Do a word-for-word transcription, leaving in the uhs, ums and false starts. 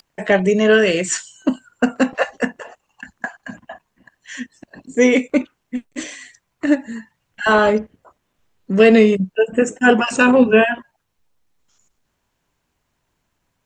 sacar dinero de eso. Sí. Ay, bueno, y entonces, ¿cuál vas a jugar?